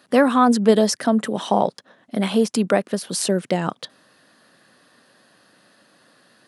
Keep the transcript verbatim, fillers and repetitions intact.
There Hans bid us come to a halt, and a hasty breakfast was served out.